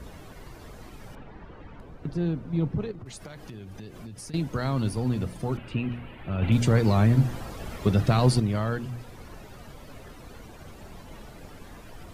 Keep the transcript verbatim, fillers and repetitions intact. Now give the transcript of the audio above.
But to you know, put it in perspective, that, that Saint Brown is only the fourteenth uh, Detroit Lion with a thousand yard